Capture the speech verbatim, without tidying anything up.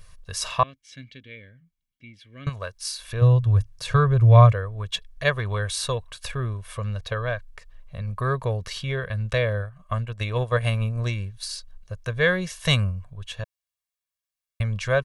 This hot, scented air, these runlets filled with turbid water which everywhere soaked through from the Terek and gurgled here and there under the overhanging leaves, that the very thing which had become dreadful